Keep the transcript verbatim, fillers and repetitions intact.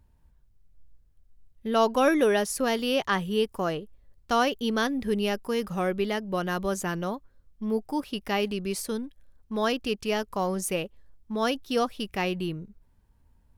লগৰ ল'ৰা ছোৱালীয়ে আহিয়ে কয় তই ইমান ধুনীয়াকৈ ঘৰবিলাক বনাব জান মোকো শিকাই দিবিচোন মই তেতিয়া কওঁ যে মই কিয় শিকাই দিম